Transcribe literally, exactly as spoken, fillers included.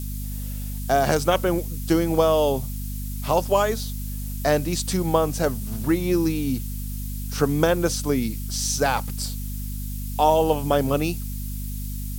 uh, has not been doing well health-wise, and these two months have really tremendously sapped all of my money